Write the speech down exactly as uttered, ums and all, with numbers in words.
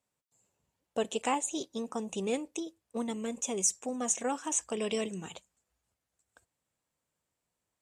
porque casi incontinenti una mancha de espumas rojas coloreó el mar.